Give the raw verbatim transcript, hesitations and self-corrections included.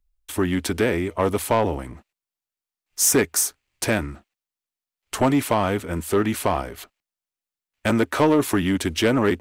for you today are the following: six, ten, twenty-five and thirty-five. And the color for you to generate